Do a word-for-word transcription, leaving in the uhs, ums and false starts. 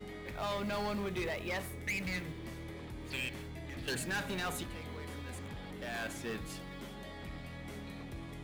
Oh, no one would do that. Yes, they do. See, if there's nothing else you take away from this podcast, it's